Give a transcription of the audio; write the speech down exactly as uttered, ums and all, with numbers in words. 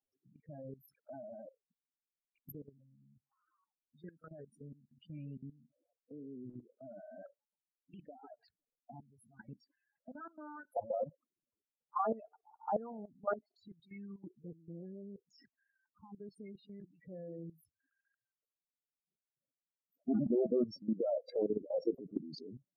because uh, Jennifer Hudson became a uh, EGOT on this night. And I'm not, I, I don't like to do the merit conversation because Whoopi Goldberg's EGOT voted as a producer.